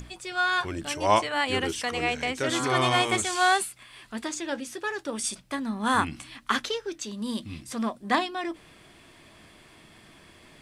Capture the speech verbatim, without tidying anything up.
こんにちは。こんにちは。よろしくお願いいたします。よろしくお願いいたします。私がビスバルトを知ったのは、うん、秋口にその大丸